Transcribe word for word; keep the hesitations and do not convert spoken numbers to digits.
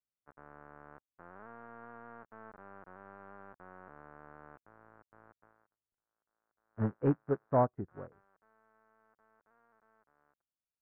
and an eight-foot sawtooth wave.